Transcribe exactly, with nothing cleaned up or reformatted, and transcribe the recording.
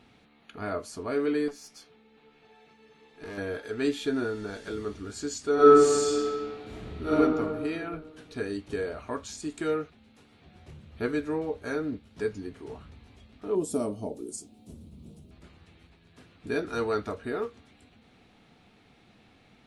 I have Survivalist, uh, Evasion and uh, Elemental Resistance. Momentum here, take uh, Heartseeker, Heavy Draw and Deadly Draw. I also have Herbalism. Then I went up here